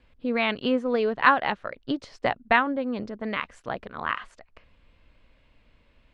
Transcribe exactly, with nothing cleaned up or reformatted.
He ran easily without effort, each step bounding into the next like an elastic.